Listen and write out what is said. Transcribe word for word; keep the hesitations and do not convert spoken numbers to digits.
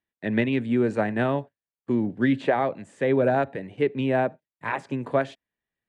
And many of you, as I know, who reach out and say what up and hit me up asking questions,